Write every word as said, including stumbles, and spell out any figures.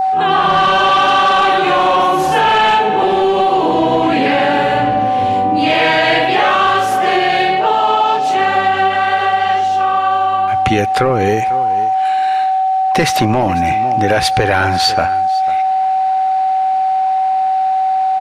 Pietro è testimone della speranza